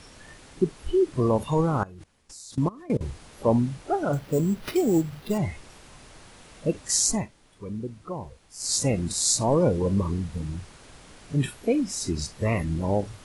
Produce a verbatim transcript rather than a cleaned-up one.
The people of Horai smile from birth until death, except when the gods send sorrow among them, and faces then of